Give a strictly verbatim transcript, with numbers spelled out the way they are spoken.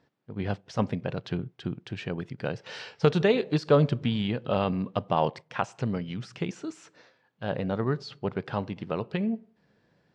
we have something better to, to, to share with you guys. So today is going to be um, about customer use cases. Uh, in other words, what we're currently developing.